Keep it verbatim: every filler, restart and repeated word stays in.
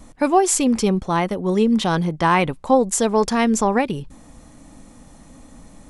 Her voice seemed to imply that William John had died of cold several times already.